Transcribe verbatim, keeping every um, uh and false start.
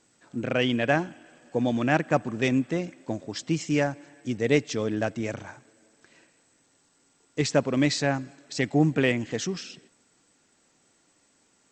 Reinará como monarca prudente, con justicia y derecho en la tierra. Esta promesa se cumple en Jesús.